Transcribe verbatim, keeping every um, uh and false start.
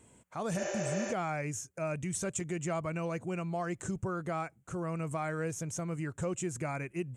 How the heck did you guys uh, do such a good job? I know, like, when Amari Cooper got coronavirus and some of your coaches got it, it